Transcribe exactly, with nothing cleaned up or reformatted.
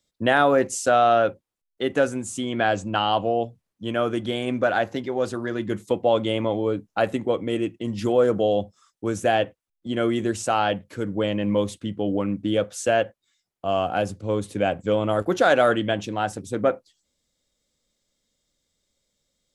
now it's, uh, it doesn't seem as novel, you know, the game, but I think it was a really good football game. It was, I think what made it enjoyable was that, you know, either side could win and most people wouldn't be upset, uh, as opposed to that villain arc, which I had already mentioned last episode. But